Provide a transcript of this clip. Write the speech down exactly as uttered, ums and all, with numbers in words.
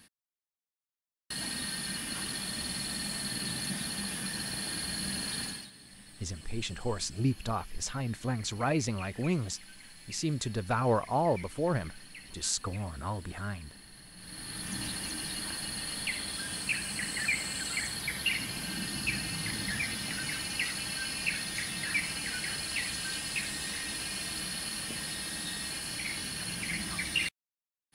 His impatient horse leaped off, his hind flanks rising like wings. He seemed to devour all before him, to scorn all behind.